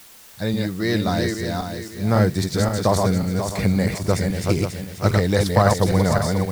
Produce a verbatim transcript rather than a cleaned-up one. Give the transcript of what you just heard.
And then yeah. you realise, yeah, no, this just doesn't connect, it doesn't hit. Okay, let's find someone else.